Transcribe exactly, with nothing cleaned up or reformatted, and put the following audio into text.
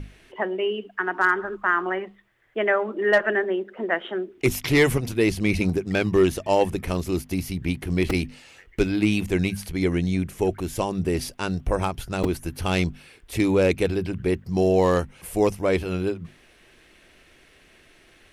To leave and abandon families, you know, living in these conditions. It's clear from today's meeting that members of the Council's D C B committee believe there needs to be a renewed focus on this, and perhaps now is the time to uh, get a little bit more forthright and a little